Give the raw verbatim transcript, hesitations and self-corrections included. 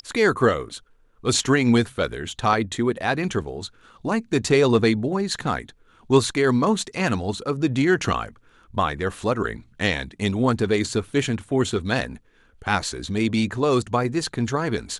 Scarecrows, a string with feathers tied to it at intervals, like the tail of a boy's kite, will scare most animals of the deer tribe by their fluttering, and, in want of a sufficient force of men, passes may be closed by this contrivance.